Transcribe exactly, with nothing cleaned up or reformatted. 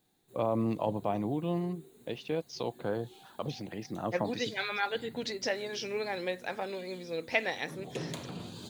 Ähm, aber bei Nudeln? Echt jetzt? Okay. Aber ich bin ein Riesenaufwand. Ja gut, ich habe mal richtig gute italienische Nudeln, kann ich mir jetzt einfach nur irgendwie so eine Penne essen.